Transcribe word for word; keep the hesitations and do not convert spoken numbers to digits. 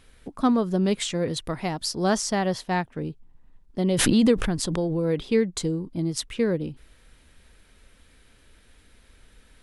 outcome of the mixture is perhaps less satisfactory than if either principle were adhered to in its purity.